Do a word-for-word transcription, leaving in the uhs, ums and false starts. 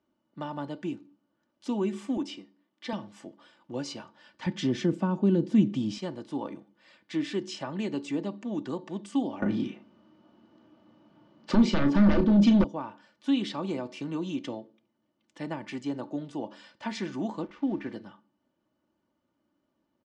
妈妈的病，作为父亲、丈夫，我想他只是发挥了最底线的作用，只是强烈的觉得不得不做而已。从小仓来东京的话，最少也要停留一周，在那之间的工作，他是如何处置的呢？